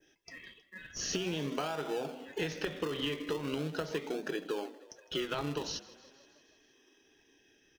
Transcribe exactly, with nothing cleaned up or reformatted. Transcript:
Sin embargo, este proyecto nunca se concretó, quedando